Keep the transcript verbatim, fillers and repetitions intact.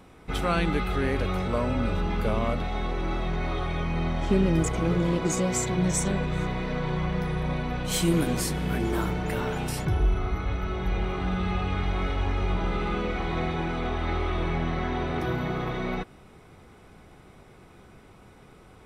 Trying to create a clone of God? Humans can only exist on this earth. Humans are not gods.